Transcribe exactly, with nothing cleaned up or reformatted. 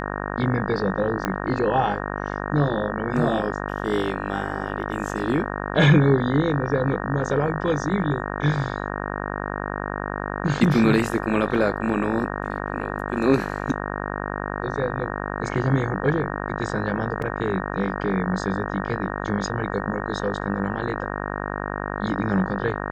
y me empezó a traducir. Y yo, ah, no, no me jodas. No, qué madre, ¿en serio? No, bien, o sea, no, más a lo imposible. Y tú no le dijiste como la pelada, como no, no, no. O sea, no, es que ella me dijo, oye, que te están llamando para que, eh, que muestres tu ticket. Yo me hice marica como el que estaba buscando la maleta y, y no lo encontré.